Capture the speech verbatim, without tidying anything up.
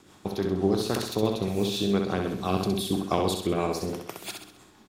Auf der Geburtstagstorte muss sie mit einem Atemzug ausblasen.